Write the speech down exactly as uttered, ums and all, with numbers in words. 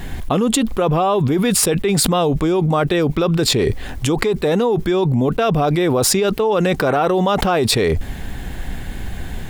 અનુચિત પ્રભાવ વિવિધ સેટિંગ્સમાં ઉપયોગ માટે ઉપલબ્ધ છે, જો કે તેનો ઉપયોગ મોટાભાગે વસિયતો અને કરારોમાં થાય છે.